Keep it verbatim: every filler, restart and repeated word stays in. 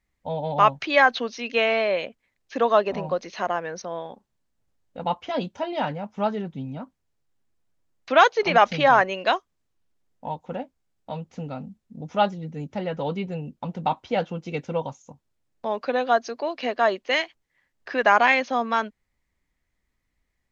어어어. 마피아 조직에 들어가게 어, 된 어. 거지, 잘하면서. 야, 마피아 이탈리아 아니야? 브라질에도 있냐? 브라질이 마피아 아무튼간. 아닌가? 어, 그래? 아무튼간. 뭐 브라질이든 이탈리아든 어디든 아무튼 마피아 조직에 들어갔어. 어, 그래가지고 걔가 이제 그 나라에서만